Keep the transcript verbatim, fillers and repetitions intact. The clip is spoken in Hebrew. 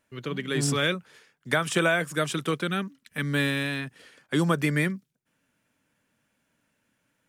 יותר דגלי ישראל, גם של אייקס, גם של טוטנהאם, הם היו מדהימים,